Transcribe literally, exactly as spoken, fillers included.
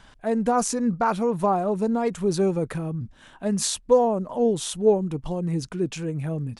And thus in battle vile the knight was overcome, and spawn all swarmed upon his glittering helmet.